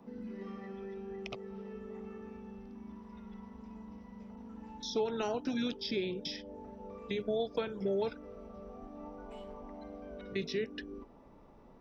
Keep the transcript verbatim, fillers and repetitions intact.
So now to view change, remove one more digit